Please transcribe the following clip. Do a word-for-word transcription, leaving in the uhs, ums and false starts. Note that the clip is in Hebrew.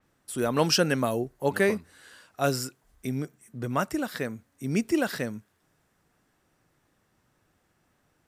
מסוים, לא משנה מהו, אוקיי? נכון. אז במה תילחם? עם מי תילחם?